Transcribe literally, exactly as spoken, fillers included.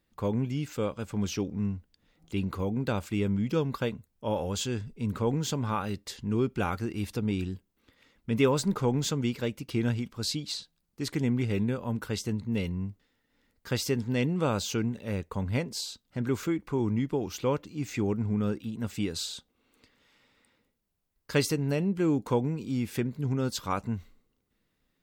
kongen lige før reformationen. Det er en konge, der er flere myter omkring, og også en konge, som har et noget blakket eftermæle. Men det er også en konge, som vi ikke rigtig kender helt præcis. Det skal nemlig handle om Christian den anden. Christian den anden var søn af kong Hans. Han blev født på Nyborg Slot i fjorten enogfirs. Christian den anden blev konge i femten tretten.